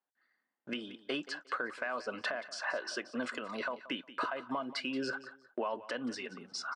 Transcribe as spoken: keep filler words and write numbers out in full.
The eight per thousand tax has significantly helped the Piedmontese Waldensians.